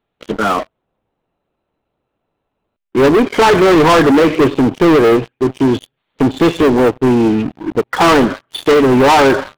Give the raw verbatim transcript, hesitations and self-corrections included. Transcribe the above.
about. Yeah, we tried very hard to make this intuitive, which is consistent with the, the current state of the art